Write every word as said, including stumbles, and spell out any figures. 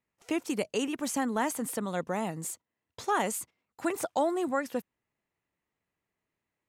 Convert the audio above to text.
fifty to eighty percent less than similar brands. Plus, Quince only works with